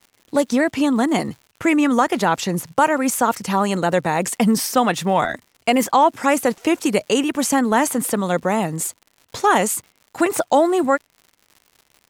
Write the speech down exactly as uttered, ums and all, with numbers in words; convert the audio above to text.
Like European linen, premium luggage options, buttery soft Italian leather bags, and so much more. And is all priced at fifty to eighty percent less than similar brands. Plus, Quince only works...